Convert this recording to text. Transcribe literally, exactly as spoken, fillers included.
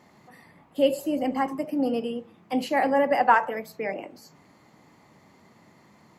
K H C has impacted the community, and share a little bit about their experience.